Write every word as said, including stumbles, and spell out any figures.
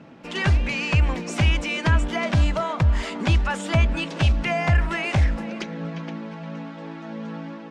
Любимым, среди нас для него ни последних, ни